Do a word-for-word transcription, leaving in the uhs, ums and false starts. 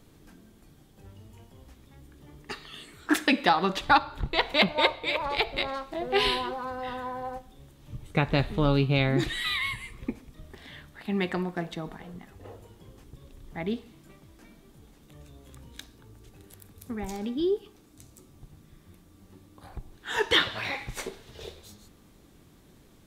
It's like Donald Trump. He's got that flowy hair. We're gonna make him look like Joe Biden now. Ready? Ready? Oh, that worked!